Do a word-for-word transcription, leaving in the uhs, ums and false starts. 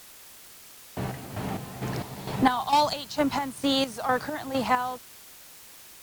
Now, all eight chimpanzees are currently held